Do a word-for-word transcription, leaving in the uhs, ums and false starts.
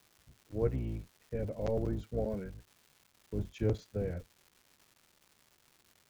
What he had always wanted was just that.